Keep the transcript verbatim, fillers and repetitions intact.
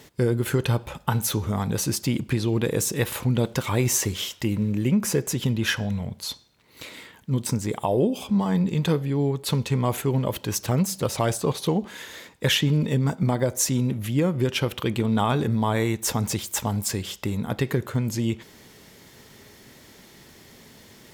äh, geführt habe, anzuhören. Das ist die Episode S F hundertdreißig. Den Link setze ich in die Shownotes. Nutzen Sie auch mein Interview zum Thema Führen auf Distanz, das heißt auch so, erschienen im Magazin Wir Wirtschaft Regional im Mai zwanzig zwanzig. Den Artikel können Sie